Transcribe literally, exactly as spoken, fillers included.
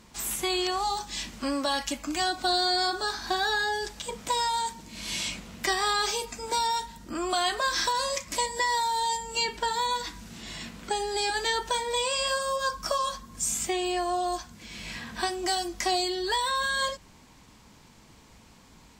sa'yo, bakit nga ba mahal kita? Kahit na may mahal ka ng iba, baliw na baliw ako sa'yo, hanggang kailan